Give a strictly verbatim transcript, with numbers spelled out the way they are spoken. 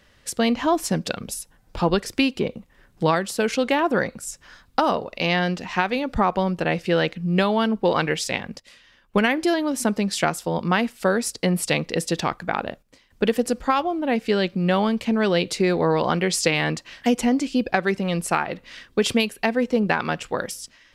Explained health symptoms, public speaking, large social gatherings. Oh, and having a problem that I feel like no one will understand. When I'm dealing with something stressful, my first instinct is to talk about it. But if it's a problem that I feel like no one can relate to or will understand, I tend to keep everything inside, which makes everything that much worse.